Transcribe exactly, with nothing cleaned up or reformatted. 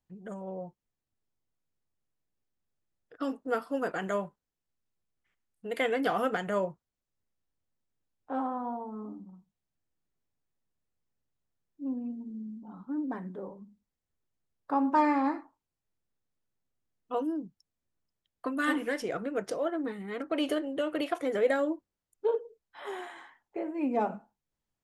Bản đồ. Không, mà không phải bản đồ. Cái này nó nhỏ hơn bản đồ. Ờ, ừm, nhỏ hơn bản đồ. Compa á? Không. Con ba thì nó chỉ ở với một chỗ thôi mà. Nó có đi, nó có đi khắp thế giới đâu. Cái gì nhở?